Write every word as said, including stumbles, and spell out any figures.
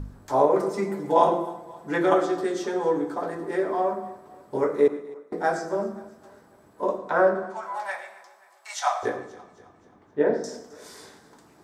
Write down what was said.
aortic valve regurgitation, or we call it A R or A as well, and pulmonary, each of them. Yes?